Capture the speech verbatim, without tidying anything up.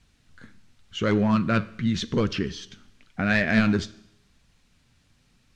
So I want that piece purchased. And I, I understand.